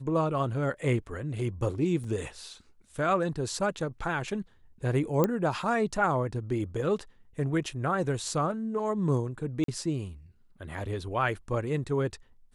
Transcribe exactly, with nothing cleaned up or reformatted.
blood on her apron, he believed this, fell into such a passion that he ordered a high tower to be built in which neither sun nor moon could be seen, and had his wife put into it